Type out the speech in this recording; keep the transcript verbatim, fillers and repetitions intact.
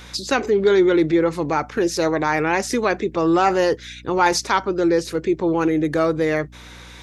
something really, really beautiful about Prince Edward Island. I see why people love it and why it's top of the list for people wanting to go there.